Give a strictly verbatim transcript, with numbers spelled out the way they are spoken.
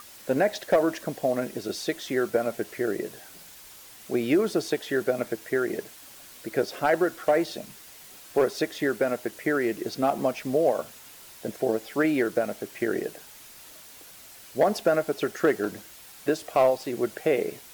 The next coverage component is a six-year benefit period. We use a six-year benefit period because hybrid pricing for a six-year benefit period is not much more than for a three-year benefit period. Once benefits are triggered, this policy would pay